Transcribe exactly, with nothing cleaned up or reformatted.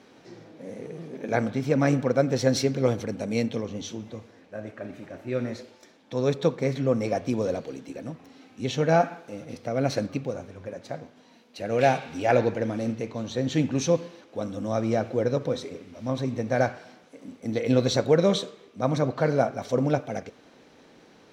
Eh, las noticias más importantes sean siempre los enfrentamientos, los insultos, las descalificaciones, todo esto que es lo negativo de la política, ¿no? Y eso era, eh, estaba en las antípodas de lo que era Charo. Charo era diálogo permanente, consenso, incluso cuando no había acuerdo, pues eh, vamos a intentar, a, en, en los desacuerdos, vamos a buscar la, las fórmulas para que...